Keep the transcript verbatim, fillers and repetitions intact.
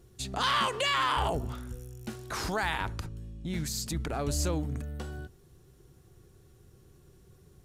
Oh no! Crap! You stupid, I was so